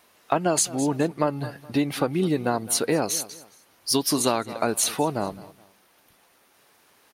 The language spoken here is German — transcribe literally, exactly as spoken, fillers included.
Anderswo nennt man den Familiennamen zuerst, sozusagen als Vornamen.